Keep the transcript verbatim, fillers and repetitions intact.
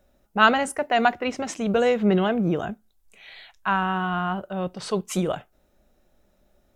Máme dneska téma, který jsme slíbili v minulém díle, a to jsou cíle.